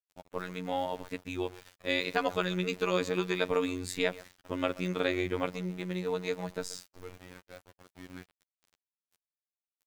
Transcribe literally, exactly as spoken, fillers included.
por el mismo objetivo. Eh, estamos con el ministro de Salud de la provincia, con Martín Regueiro. Martín, bienvenido, buen día, ¿cómo estás? Buen día, gracias por recibirme.